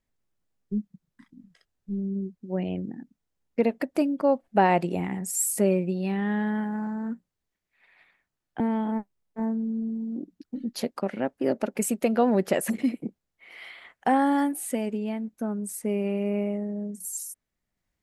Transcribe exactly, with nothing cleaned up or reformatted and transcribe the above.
Mm, Buena. Creo que tengo varias. Sería... ah, mm, checo rápido porque sí tengo muchas. Ah, sería entonces...